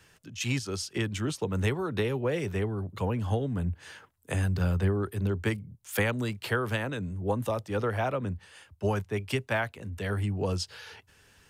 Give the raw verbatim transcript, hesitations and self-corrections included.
Jesus in Jerusalem, and they were a day away. They were going home, and and uh, they were in their big family caravan, and one thought the other had them, and boy, they get back, and there he was.